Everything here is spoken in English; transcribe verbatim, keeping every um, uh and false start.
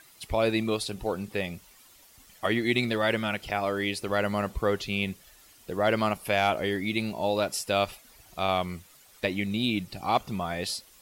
It's probably the most important thing. Are you eating the right amount of calories, the right amount of protein, the right amount of fat? Are you eating all that stuff um, that you need to optimize